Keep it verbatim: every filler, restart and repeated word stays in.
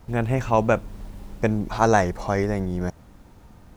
งั้นให้เขาแบบเป็นอะไรพอยต์อะไรอย่างงี้ไหม